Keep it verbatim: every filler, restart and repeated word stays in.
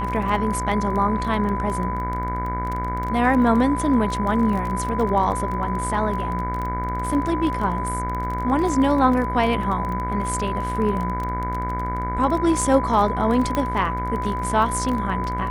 after having spent a long time in prison. There are moments in which one yearns for the walls of one's cell again, simply because one is no longer quite at home in a state of freedom, probably so called owing to the fact that the exhausting hunt